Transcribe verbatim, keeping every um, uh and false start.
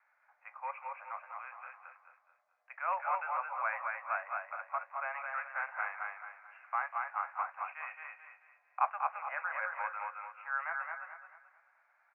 He cautions not to lose it. The girl wanders off away to play, but upon planning to return home, she finds she can't find her shoes. After looking everywhere for them, she remembers